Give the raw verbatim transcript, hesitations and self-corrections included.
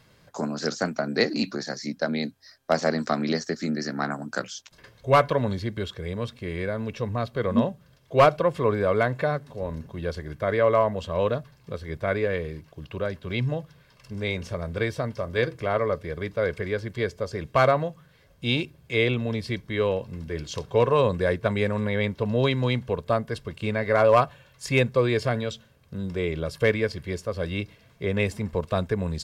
conocer Santander y pues así también pasar en familia este fin de semana, Juan Carlos. Cuatro municipios, creímos que eran muchos más, pero no. Cuatro, Florida Blanca, con cuya secretaria hablábamos ahora, la secretaria de Cultura y Turismo, en San Andrés, Santander, claro, la tierrita de ferias y fiestas, El Páramo, y el municipio del Socorro, donde hay también un evento muy, muy importante, Espoequina Grado A, ciento diez años de las ferias y fiestas allí en este importante municipio.